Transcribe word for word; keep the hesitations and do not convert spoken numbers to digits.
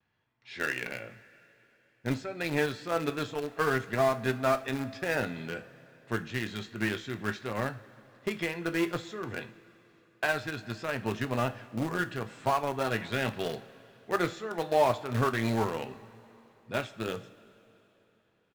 Sure you have. In sending his son to this old earth, God did not intend for Jesus to be a superstar. He came to be a servant. As his disciples, you and I, we're to follow that example. We're to serve a lost and hurting world. That's the